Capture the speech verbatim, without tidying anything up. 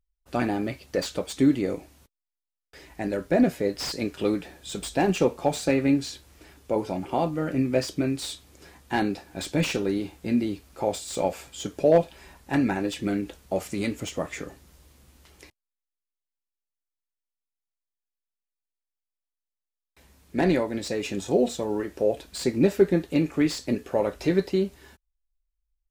Dynamic Desktop Studio. And their benefits include substantial cost savings, both on hardware investments and especially in the costs of support and management of the infrastructure. Many organizations also report significant increase in productivity